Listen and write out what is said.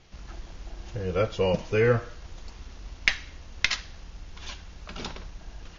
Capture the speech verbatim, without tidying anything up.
Okay, that's off there.